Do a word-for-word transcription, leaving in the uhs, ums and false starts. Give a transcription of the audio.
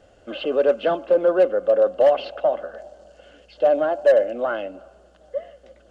She would have jumped in the river, but her boss caught her. Stand right there in line.